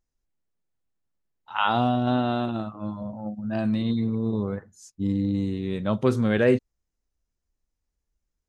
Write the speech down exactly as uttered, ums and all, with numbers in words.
Ah, una nube. Sí, no, pues me hubiera dicho.